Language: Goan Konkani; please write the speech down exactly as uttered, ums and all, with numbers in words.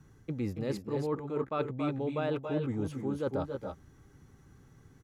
बिझनेस प्रमोट करपाक बी मोबायल खूब युजफूल जाता.